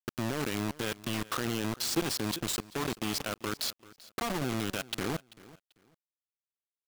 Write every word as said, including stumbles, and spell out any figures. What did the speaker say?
noting that the Ukrainian citizens who supported these efforts probably knew that too.